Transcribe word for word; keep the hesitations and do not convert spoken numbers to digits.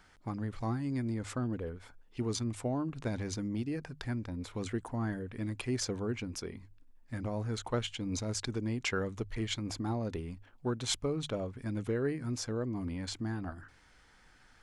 On replying in the affirmative, he was informed that his immediate attendance was required in a case of urgency, and all his questions as to the nature of the patient's malady were disposed of in a very unceremonious manner.